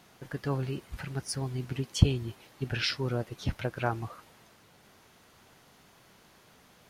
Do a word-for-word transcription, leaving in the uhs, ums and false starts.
Подготовили информационные бюллетени и брошюры о таких программах.